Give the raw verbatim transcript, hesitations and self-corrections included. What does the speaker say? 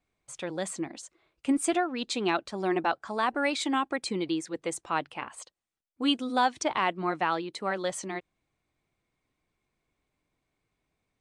Listeners, consider reaching out to learn about collaboration opportunities with this podcast. We'd love to add more value to our listeners.